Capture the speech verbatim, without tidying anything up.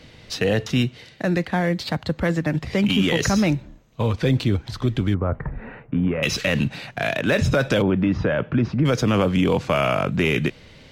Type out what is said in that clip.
thirty. And the Courage Chapter President. Thank you yes. for coming. Oh, thank you. It's good to be back. Yes, and uh, let's start uh, with this. Uh, please give us an overview of uh, the... the